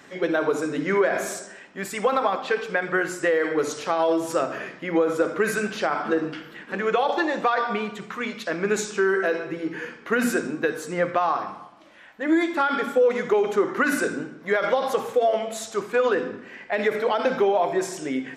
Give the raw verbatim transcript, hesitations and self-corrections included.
when I was in the U S. You see, one of our church members there was Charles. Uh, he was a prison chaplain, and he would often invite me to preach and minister at the prison that's nearby. And every time before you go to a prison, you have lots of forms to fill in, and you have to undergo, obviously,